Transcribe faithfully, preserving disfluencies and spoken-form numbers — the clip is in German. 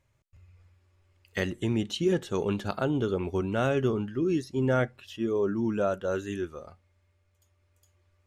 Er imitierte unter anderem Ronaldo und Luis Inácio Lula da Silva.